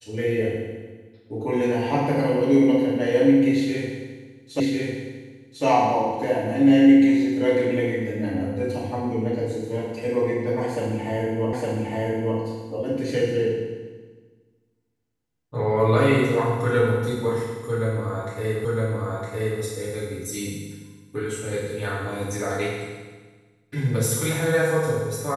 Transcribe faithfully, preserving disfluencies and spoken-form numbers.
مسؤولية وكل ده، حتى كانوا بيقعدوا يقول لك ان ايام الجيش ايه ايه صعبة وبتاع، مع ان ايام الجيش ذكريات جميلة جدا يعني قضيتها الحمد لله، كانت ذكريات حلوة جدا احسن من الحياة دلوقتي احسن من الحياة دلوقتي. ولا انت شايف ايه؟ هو والله طبعا كل ما بتكبر كل ما هتلاقي مسؤولياتك بتزيد، كل شوية الدنيا عمالة تزيد عليك. بس كل حاجة ليها فترة، بس طبعا